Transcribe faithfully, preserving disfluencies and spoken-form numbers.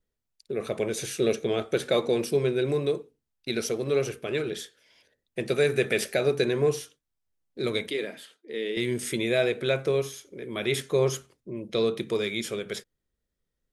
Los japoneses son los que más pescado consumen del mundo y los segundos los españoles. Entonces, de pescado tenemos lo que quieras. Eh, infinidad de platos, de mariscos, mm, todo tipo de guiso de pescado.